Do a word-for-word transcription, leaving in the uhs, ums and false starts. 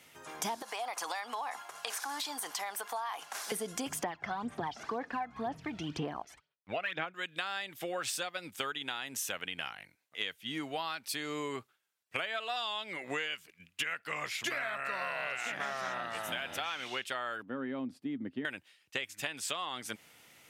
Tap the banner to learn more. Exclusions and terms apply. Visit Dix.com slash scorecard plus for details. one eight hundred nine four seven three nine seven nine. If you want to play along with Deca Smash. It's that time in which our very own Steve McKiernan takes ten songs and